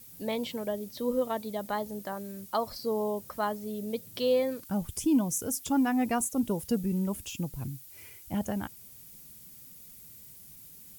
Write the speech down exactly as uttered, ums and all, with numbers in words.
Menschen oder die Zuhörer, die dabei sind, dann auch so quasi mitgehen. Auch Tinus ist schon lange Gast und durfte Bühnenluft schnuppern. Er hat eine